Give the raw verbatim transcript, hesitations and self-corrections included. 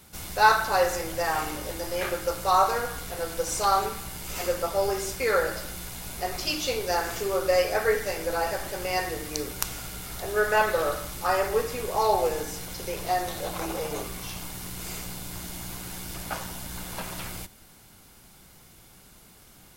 baptizing them in the name of the Father, and of the Son, and of the Holy Spirit, and teaching them to obey everything that I have commanded you. And remember, I am with you always to the end of the age.